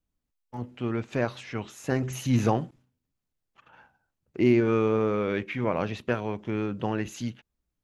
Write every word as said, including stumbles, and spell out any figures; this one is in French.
compte le faire sur cinq six ans. Et, euh, et puis voilà, j'espère que dans les six